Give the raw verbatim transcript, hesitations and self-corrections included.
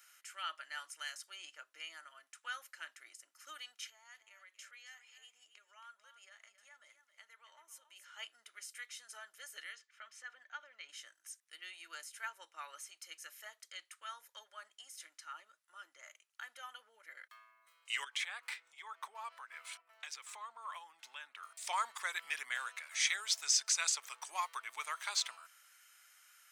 Trump announced last week a ban on twelve countries, including Chad, Eritrea, Haiti, Iran, Libya, and Yemen. And there will also be heightened restrictions on visitors from seven other nations. The new U S travel policy takes effect at twelve oh one Eastern Time, Monday. I'm Donna Warder. Your check, your cooperative. As a farmer-owned lender, Farm Credit Mid-America shares the success of the cooperative with our customers.